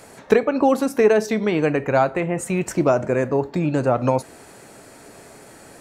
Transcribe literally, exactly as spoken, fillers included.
तिरपन कोर्सेज तेरह स्ट्रीम में ये कंडक्ट कराते हैं। सीट्स की बात करें तो तीन हज़ार नौ